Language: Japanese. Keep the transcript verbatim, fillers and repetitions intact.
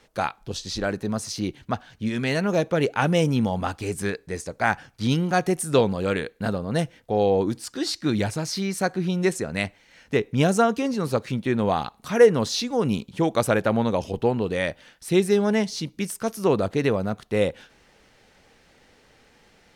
家として知られてますし、まあ、有名なのがやっぱり雨にも負けずですとか、銀河鉄道の夜などのね、こう、美しく優しい作品ですよね。で、宮沢賢治の作品というのは彼の死後に評価されたものがほとんどで、生前はね、執筆活動だけではなくて、